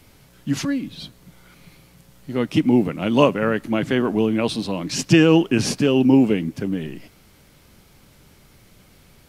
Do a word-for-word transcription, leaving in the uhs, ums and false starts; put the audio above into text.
You freeze. You go, keep moving. I love Eric, my favorite Willie Nelson song. Still is still moving to me.